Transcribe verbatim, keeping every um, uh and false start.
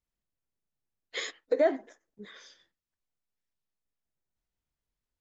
بجد.